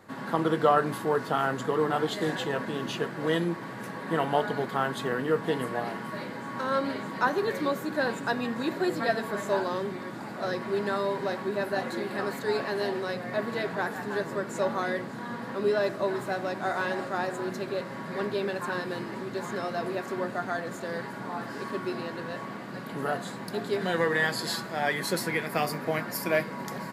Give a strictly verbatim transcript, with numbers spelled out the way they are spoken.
come to the Garden four times, go to another state championship, win, you know, multiple times here. In your opinion, why? Um, I think it's mostly because, I mean, we played together for so long. Like, we know, like, we have that team chemistry, and then, like, every day at practice we just work so hard, and we, like, always have, like, our eye on the prize, and we take it one game at a time, and we just know that we have to work our hardest, or it could be the end of it. Congrats. Thank you. I'm going to ask this, uh, your sister getting a thousand points today.